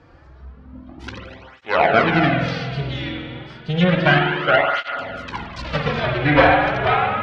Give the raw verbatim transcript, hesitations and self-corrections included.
Yeah, everything. Can you, can you attack? Okay, I can do that.